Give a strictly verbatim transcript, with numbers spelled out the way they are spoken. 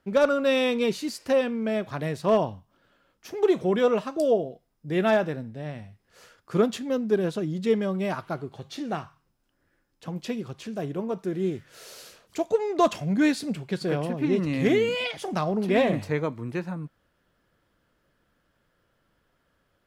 민간은행의 시스템에 관해서 충분히 고려를 하고 내놔야 되는데 그런 측면들에서 이재명의 아까 그 거칠다, 정책이 거칠다 이런 것들이 조금 더 정교했으면 좋겠어요. 그러니까 최피디님, 계속 나오는 게 제가 문제 삼